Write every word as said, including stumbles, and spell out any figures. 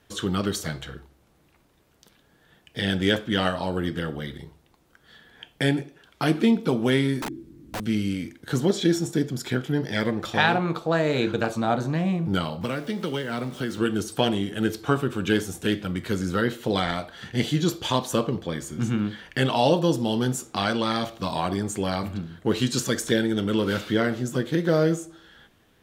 to another center, and the F B I are already there waiting. And I think the way the, because what's Jason Statham's character name? Adam Clay? Adam Clay, but that's not his name. No, but I think the way Adam Clay's written is funny, and it's perfect for Jason Statham because he's very flat, and he just pops up in places. Mm-hmm. And all of those moments, I laughed, the audience laughed, mm-hmm. where he's just like standing in the middle of the F B I, and he's like, hey guys,